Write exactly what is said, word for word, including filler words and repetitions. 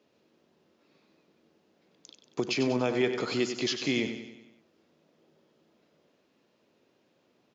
Почему на ветках есть кишки?